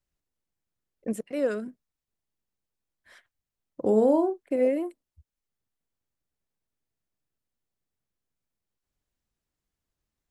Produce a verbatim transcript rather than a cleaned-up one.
¿En serio? Ok.